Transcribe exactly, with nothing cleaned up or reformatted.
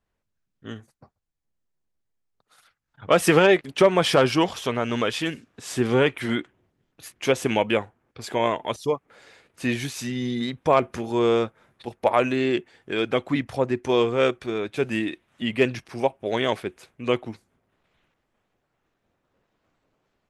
Hmm. Ouais, c'est vrai, que, tu vois, moi je suis à jour sur nanomachine. C'est vrai que, tu vois, c'est moins bien. Parce qu'en en soi, c'est juste, il, il parle pour, euh, pour parler. Euh, d'un coup, il prend des power-up. Euh, tu vois, des, il gagne du pouvoir pour rien, en fait. D'un coup.